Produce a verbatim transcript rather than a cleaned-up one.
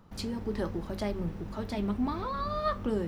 เชื่อกูเถอะกูเข้าใจมึงกูเข้าใจมากๆเลย